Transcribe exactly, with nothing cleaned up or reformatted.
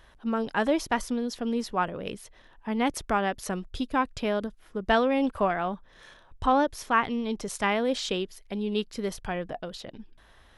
Among other specimens from these waterways, our nets brought up some peacock-tailed Flabelluran coral, polyps flattened into stylish shapes and unique to this part of the ocean.